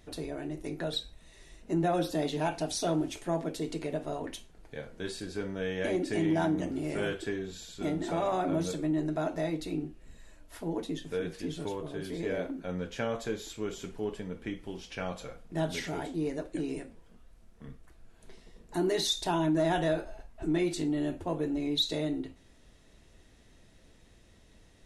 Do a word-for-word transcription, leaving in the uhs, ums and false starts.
or anything, because in those days you had to have so much property to get a vote. Yeah, this is in the eighteen thirties. In, in London, yeah. In, so, oh, it must the, have been in about the eighteen forties or fifties, forties, yeah. yeah. And the Chartists were supporting the People's Charter. That's right, was, yeah. The, yeah. yeah. Hmm. And this time they had a, a meeting in a pub in the East End.